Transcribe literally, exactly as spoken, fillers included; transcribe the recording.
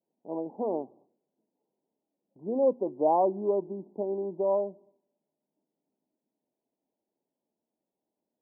I'm like, huh. Do you know what the value of these paintings are?